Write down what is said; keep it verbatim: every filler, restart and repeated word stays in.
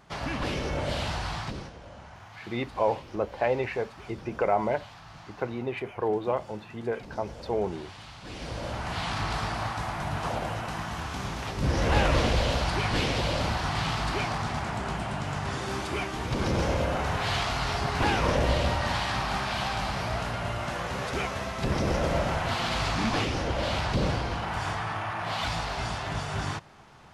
Schrieb auch lateinische Epigramme, italienische Prosa und viele Canzoni.